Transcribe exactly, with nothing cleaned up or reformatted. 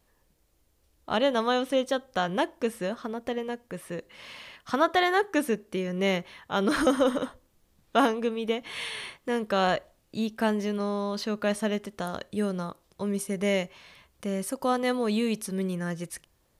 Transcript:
あれ名前忘れちゃった。ナックス花垂れナックス花垂れナックスっていうねあの番組でなんかいい感じの紹介されてたようなお店ででそこはねもう唯一無二の味付